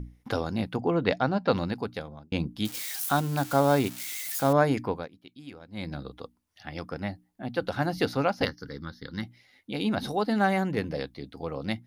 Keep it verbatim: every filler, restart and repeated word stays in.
だわね。ところで、あなたの猫ちゃんは元気？あんな可愛い、可愛い子がいていいわね、などと。あよくね、あちょっと話をそらすやつがいますよね。いや、今そこで悩んでんだよっていうところをね、